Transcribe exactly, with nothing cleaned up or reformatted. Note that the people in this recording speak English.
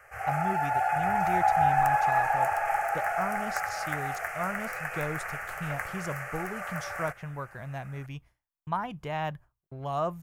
a movie that's near and dear to me in my childhood. The Ernest series. Ernest goes to camp. He's a bully construction worker in that movie. My dad loved